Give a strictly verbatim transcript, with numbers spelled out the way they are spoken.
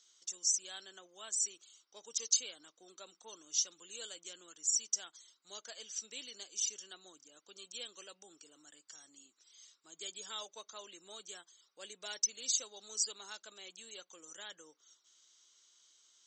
kinachohusiana na uasi kwa kuchochea na kuunga mkono shambulio la Januari sita mwaka elfu mbili na ishirini na moja kwenye jengo la bunge la Marekani. Majaji hao kwa kauli moja walibatilisha uamuzi wa mahakama ya juu ya Colorado